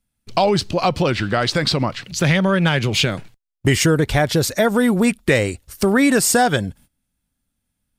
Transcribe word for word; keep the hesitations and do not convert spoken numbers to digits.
Always pl- a pleasure, guys. Thanks so much. It's the Hammer and Nigel Show. Be sure to catch us every weekday, three to seven,